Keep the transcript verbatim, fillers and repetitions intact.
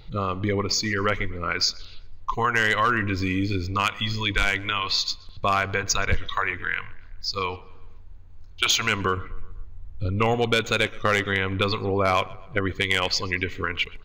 uh, be able to see or recognize. Coronary artery disease is not easily diagnosed by bedside echocardiogram. So just remember, a normal bedside echocardiogram doesn't rule out everything else on your differential.